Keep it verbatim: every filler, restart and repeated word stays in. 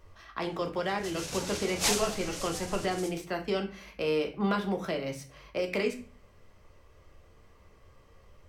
a incorporar en los puestos directivos y en los consejos de administración eh, más mujeres. Eh, ¿Creéis